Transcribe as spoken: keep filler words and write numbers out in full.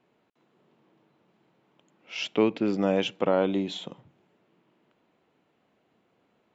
что ты знаешь про алису